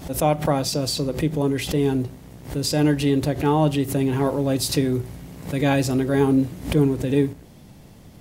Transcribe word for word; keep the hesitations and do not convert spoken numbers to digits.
the thought process so that people understand this energy and technology thing and how it relates to the guys on the ground doing what they do.